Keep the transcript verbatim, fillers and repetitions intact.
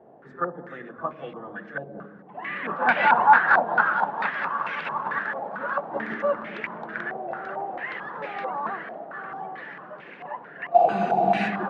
It's perfectly in the cup holder on my treadmill.